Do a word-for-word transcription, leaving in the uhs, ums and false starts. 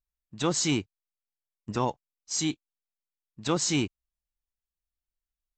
女子、女子、女子。